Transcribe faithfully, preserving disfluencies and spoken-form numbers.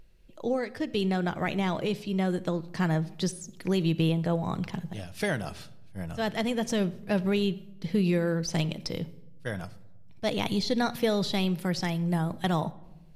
Or it could be, no, not right now, if you know that they'll kind of just leave you be and go on kind of thing. Yeah, fair enough. Fair enough. So I, I think that's a, a read who you're saying it to. Fair enough. But yeah, you should not feel shame for saying no at all.